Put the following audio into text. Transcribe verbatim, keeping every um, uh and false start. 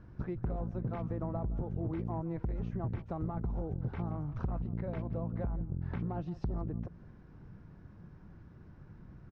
Tricords gravés dans la peau, oui en effet, je suis un putain de macro, un trafiqueur d'organes, magicien d'état.